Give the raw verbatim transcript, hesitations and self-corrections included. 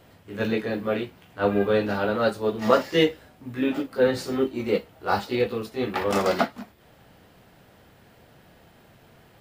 ಇದರಲ್ಲಿ ಕನೆಕ್ಟ್ ಮಾಡಿ ನಾವು ಮೊಬೈಲಿಂದ ಹಾಡನ್ನು ಹಚ್ಬೋದು. ಮತ್ತೆ ಬ್ಲೂಟೂತ್ ಕನೆಕ್ಷನ್ ಇದೆ, ಲಾಸ್ಟಿಗೆ ತೋರಿಸ್ತೀನಿ ನೋಡೋಣ ಬನ್ನಿ.